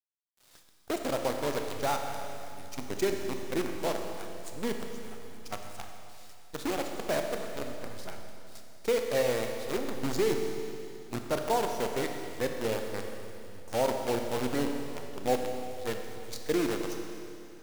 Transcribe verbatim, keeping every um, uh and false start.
Questo era qualcosa che già nel Cinquecento, nel primo ricordo, e si era scoperto una cosa interessante, che eh, se uno disegna il percorso che, per esempio, il corpo, il movimento, l'automobile, per esempio, descrivono